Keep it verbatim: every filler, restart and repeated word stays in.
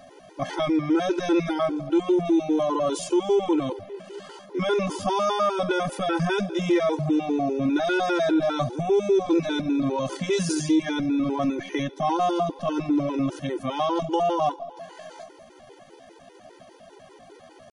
محمدا عبده ورسوله من خالف هديه نال هونا وخزيا وانحطاطا وانخفاضا.